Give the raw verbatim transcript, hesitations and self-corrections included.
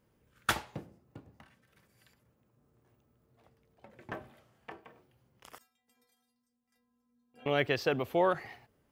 Like I said before,